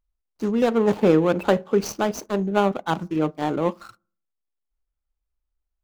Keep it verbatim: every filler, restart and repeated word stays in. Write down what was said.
Dwi yng Nghaerhyw yn rhoi pwyslais enfawr ar ddiogelwch.